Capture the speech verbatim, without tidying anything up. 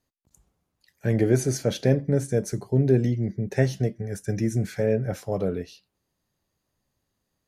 Ein gewisses Verständnis der zugrunde liegenden Techniken ist in diesen Fällen erforderlich.